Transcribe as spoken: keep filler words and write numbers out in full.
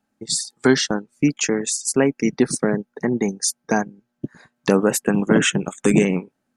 This version features slightly different endings than the Western version of the game.